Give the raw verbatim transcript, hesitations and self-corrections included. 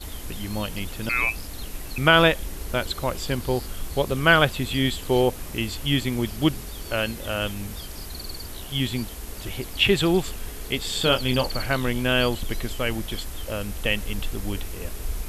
that you might need to know. Mallet, that's quite simple. What the mallet is used for is using with wood and um, using to hit chisels. It's certainly not for hammering nails because they will just um, dent into the wood here.